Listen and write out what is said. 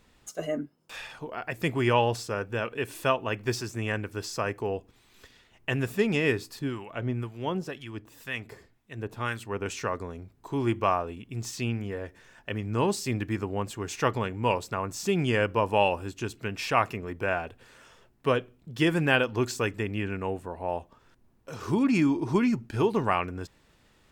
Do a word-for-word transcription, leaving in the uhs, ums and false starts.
for him. I think we all said that it felt like this is the end of the cycle. And the thing is, too, I mean, the ones that you would think in the times where they're struggling, Koulibaly, Insigne, I mean, those seem to be the ones who are struggling most. Now, Insigne, above all, has just been shockingly bad. But given that it looks like they need an overhaul, who do you who do you build around in this?